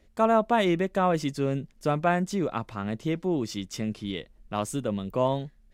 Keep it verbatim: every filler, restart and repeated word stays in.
到了拜一要到的时阵，全班只有阿芳的贴布是清气的。老师就问讲：